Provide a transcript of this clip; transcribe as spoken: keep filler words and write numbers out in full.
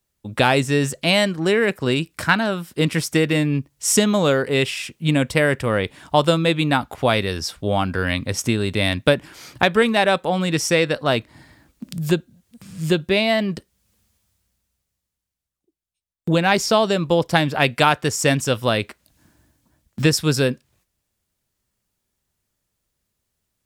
guises and lyrically kind of interested in similar-ish, you know, territory, although maybe not quite as wandering as Steely Dan. But I bring that up only to say that, like, the the band, when I saw them both times, I got the sense of, like, this was a